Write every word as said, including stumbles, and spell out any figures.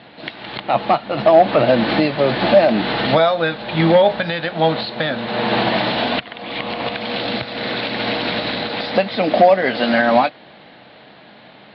I wanted to open it and see if it would spin. Well, if you open it, it won't spin. Stick some quarters in there and watch.